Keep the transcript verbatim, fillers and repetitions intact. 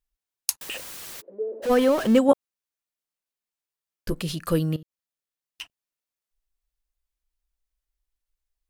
Ũyũ nĩguo kĩhiko-inĩ.